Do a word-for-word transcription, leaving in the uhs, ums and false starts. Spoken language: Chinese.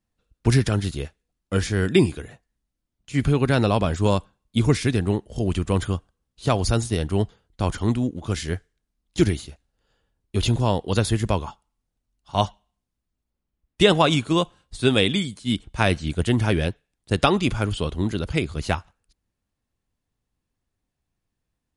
不是张志杰，而是另一个人。据配货站的老板说，一会儿十点钟货物就装车，下午三四点钟到成都五刻石，就这些。有情况我再随时报告。好。电话一搁，孙伟立即派几个侦查员在当地派出所同志的配合下，